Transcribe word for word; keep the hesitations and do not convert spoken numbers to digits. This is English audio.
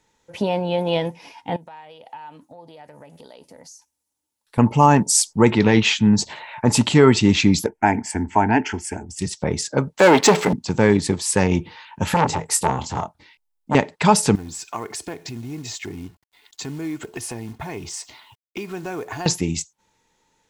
European Union and by um, all the other regulators. Compliance, regulations and security issues that banks and financial services face are very different to those of, say, a fintech startup. Yet customers are expecting the industry to move at the same pace, even though it has these